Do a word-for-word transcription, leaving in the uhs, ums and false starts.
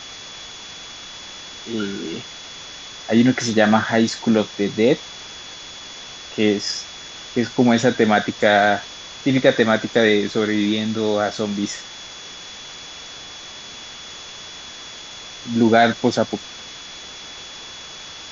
Eh, hay uno que se llama High School of the Dead, que es, que es como esa temática, típica temática de sobreviviendo a zombies. Lugar posapo-